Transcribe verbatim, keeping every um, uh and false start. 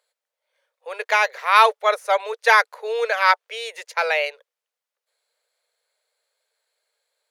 हुनका घाव पर समूचा खून आ पीज छलनि।